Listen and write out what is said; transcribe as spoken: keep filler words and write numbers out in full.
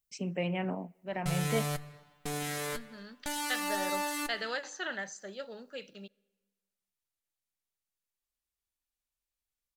si impegnano veramente. Mhm, è vero. Eh, devo essere onesta, io comunque i primi